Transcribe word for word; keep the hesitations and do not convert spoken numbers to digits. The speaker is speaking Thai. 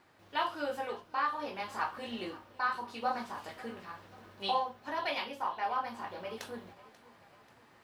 แล้วคือสรุปป้าเขาเห็นแมงสาบขึ้นหรือป้าเขาคิดว่าแมงสาบจะขึ้นคะเพราะถ้าเป็นอย่างที่สองแปลว่าแมงสาบยังไม่ได้ขึ้น